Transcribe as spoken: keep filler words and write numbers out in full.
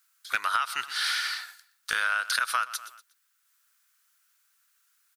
Bremerhaven. Der Treffer hat